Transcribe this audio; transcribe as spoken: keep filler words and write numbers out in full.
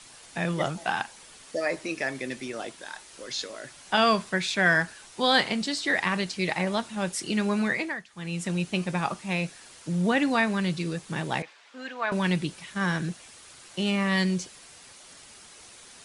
I love that. So I think I'm gonna be like that for sure. Oh, for sure. Well, and just your attitude. I love how it's, you know, when we're in our twenties and we think about, okay, what do I want to do with my life? Who do I want to become? And